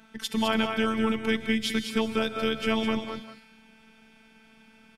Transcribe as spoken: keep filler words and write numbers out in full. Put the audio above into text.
Next to mine up there in Winnipeg Beach that killed that uh, gentleman.